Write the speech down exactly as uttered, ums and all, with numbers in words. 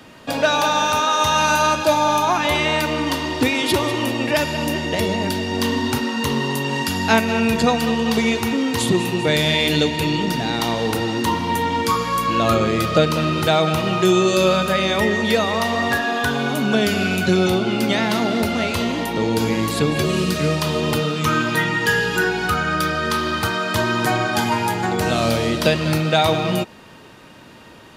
Đó có em Thủy Xuân rất đẹp, anh không biết xuân về lúc nào, lời tình đồng đưa theo gió, mình thương nhau mấy tuổi xuân rồi. Lời tình đồng